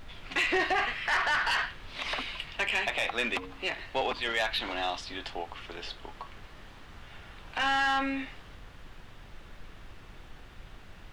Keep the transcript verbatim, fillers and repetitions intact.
Okay. Okay, Lindy. Yeah. What was your reaction when I asked you to talk for this book? Um...